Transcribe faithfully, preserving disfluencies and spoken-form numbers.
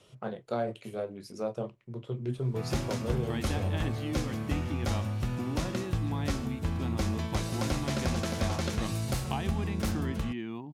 Hani gayet güzel birisi. Zaten bütün bütün bu sitcomların Right. yöneticisi That yani. as you are thinking about what is my week gonna look like, what am I gonna fast from? I would encourage you